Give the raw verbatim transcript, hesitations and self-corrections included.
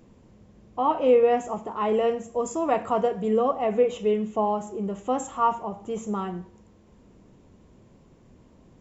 all areas of the islands also recorded below average rainfalls in the first half of this month